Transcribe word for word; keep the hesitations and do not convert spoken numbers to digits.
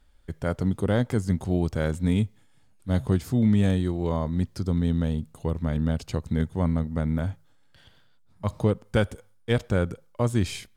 Tehát amikor elkezdünk kvótázni, meg hogy fú, milyen jó a mit tudom én melyik kormány, mert csak nők vannak benne, akkor, tehát érted, az is